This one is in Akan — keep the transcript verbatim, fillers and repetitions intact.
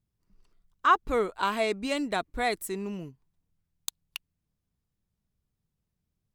Apple ahaebien da prɛte no mu.